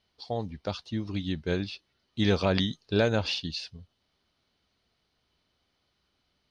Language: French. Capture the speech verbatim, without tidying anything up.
Prend du Parti ouvrier belge, il rallie l'anarchisme.